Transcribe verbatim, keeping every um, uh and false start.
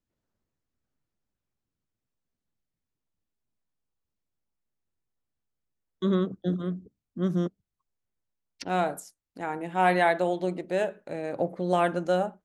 Hı hı. Hı hı. Hı hı. Evet, yani her yerde olduğu gibi, eee, okullarda da